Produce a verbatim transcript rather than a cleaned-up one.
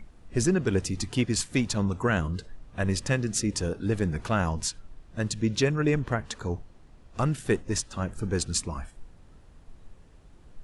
His inability to keep his feet on the ground and his tendency to live in the clouds and to be generally impractical unfit this type for business life.